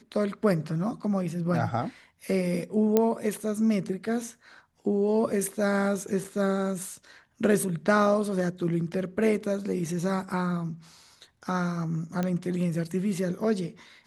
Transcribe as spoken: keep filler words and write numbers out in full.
todo el cuento, ¿no? Como dices, bueno, Ajá. eh, hubo estas métricas, hubo estas, estas resultados, o sea, tú lo interpretas, le dices a, a, a- a la inteligencia artificial, oye,